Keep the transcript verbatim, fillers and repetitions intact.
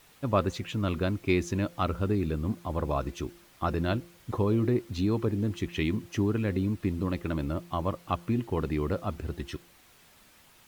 വധശിക്ഷ നൽകാൻ കേസിന് അർഹതയില്ലെന്നും അവർ വാദിച്ചു. അതിനാൽ ഖോയുടെ ജീവപര്യന്തം ശിക്ഷയും ചൂരലടിയും പിന്തുണയ്ക്കണമെന്ന് അവർ അപ്പീൽ കോടതിയോട് അഭ്യർത്ഥിച്ചു.